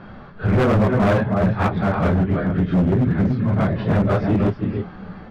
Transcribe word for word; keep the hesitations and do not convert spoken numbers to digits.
Können wir aber noch mal meine Fahrt rekapitulieren? Kannst du noch mal erklären, was hier los ist?